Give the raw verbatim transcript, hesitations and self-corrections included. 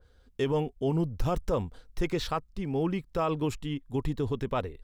এবং অনুধ্বার্তম থেকে সাতটি মৌলিক তাল গোষ্ঠী গঠিত হতে পারে।